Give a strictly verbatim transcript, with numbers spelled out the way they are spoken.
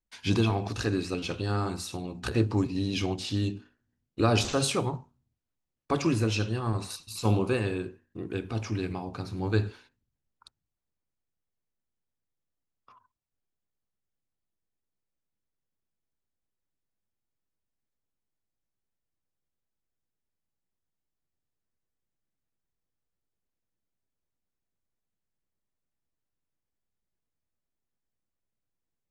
J'ai déjà rencontré des Algériens, ils sont très polis, gentils. Là, je t'assure, hein, pas tous les Algériens s- sont mauvais, et, et pas tous les Marocains sont mauvais.